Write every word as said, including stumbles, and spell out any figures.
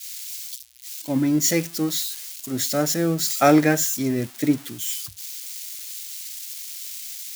Come insectos, crustáceos, algas y detritus.